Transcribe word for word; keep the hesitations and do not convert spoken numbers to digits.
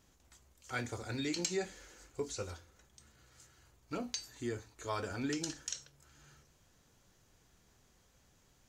Einfach anlegen hier. Upsala. Ne? Hier gerade anlegen.